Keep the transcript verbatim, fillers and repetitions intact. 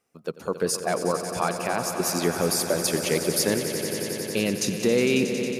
The Purpose at Work podcast. This is your host, Spencer Jacobson. And today